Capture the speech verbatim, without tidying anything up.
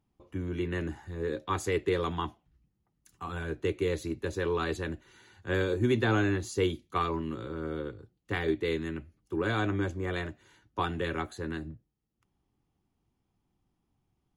tyylinen asetelma tekee siitä sellaisen hyvin tällainen seikkailun täyteinen. Tulee aina myös mieleen Banderaksen